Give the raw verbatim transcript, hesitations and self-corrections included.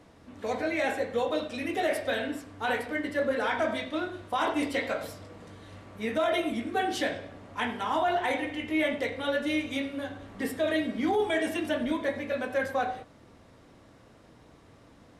Totally, as a global clinical expense or expenditure by a lot of people for these checkups. Regarding invention and novel identity and technology in discovering new medicines and new technical methods for